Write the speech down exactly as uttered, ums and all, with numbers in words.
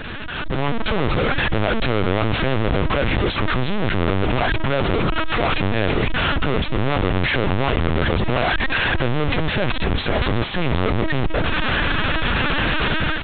The wrong told her, and that told her unfavorable prejudice which was usual in the black brethren, Flocky Mary, towards the brother who showed white when it was black, and then confessed himself in the scenes of the people.